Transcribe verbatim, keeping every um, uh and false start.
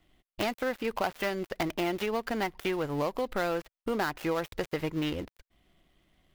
Answer a few questions, and Angie will connect you with local pros who match your specific needs.